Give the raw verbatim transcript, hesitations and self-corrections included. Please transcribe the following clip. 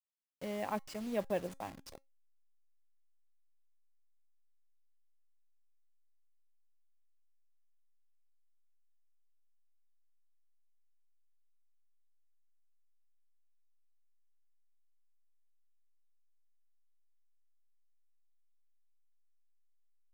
e, akşamı yaparız bence.